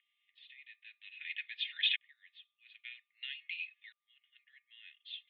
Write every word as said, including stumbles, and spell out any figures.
It stated that the height of its first appearance was about ninety or one hundred miles.